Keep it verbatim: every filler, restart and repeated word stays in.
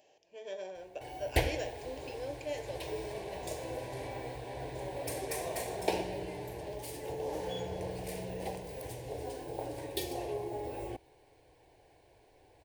But are they like two female cats or two cats?